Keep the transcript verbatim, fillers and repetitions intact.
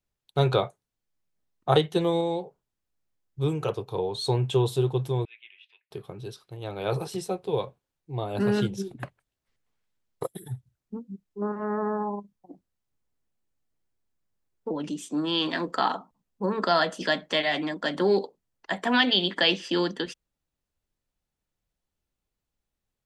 なんか、相手の文化とかを尊重することのできる人っていう感じですかね。なんか優しさとは、まあ優しいんですかうん。ね。うん、そうですね。なんか、文化が違ったら、なんかどう、頭で理解しようと